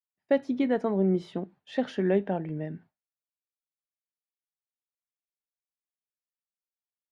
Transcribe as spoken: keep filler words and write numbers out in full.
Fatigué d'attendre une mission, cherche l'œil par lui-même.